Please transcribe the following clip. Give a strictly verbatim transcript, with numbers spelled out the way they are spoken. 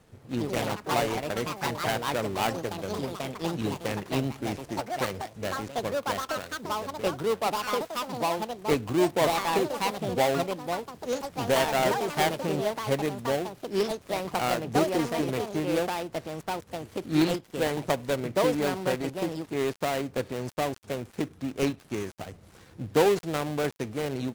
You can apply a correction factor larger than one. You can increase the strength. That is for tractor. A group of six bolts, a group of six bolts that are half-inch-headed bolts. Uh, this is the material. Yield strength of the material thirty-six K S I, the tensile strength fifty-eight K S I. Those numbers again you